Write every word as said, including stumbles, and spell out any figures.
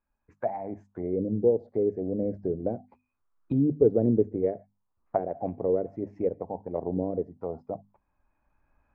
está este, en un bosque, según esto, ¿verdad? Y pues van a investigar para comprobar si es cierto como que los rumores y todo esto.